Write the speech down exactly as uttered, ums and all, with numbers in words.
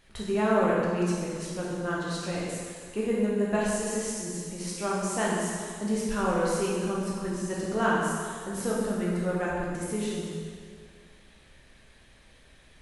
To the hour at the meeting with his brother magistrates, giving them the best assistance of his strong sense and his power of seeing consequences at a glance, and so coming to a rapid decision.